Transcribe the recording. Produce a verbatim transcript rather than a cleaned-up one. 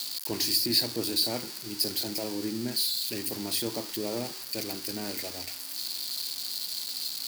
Consisteix a processar, mitjançant algoritmes, la informació capturada per l'antena del radar.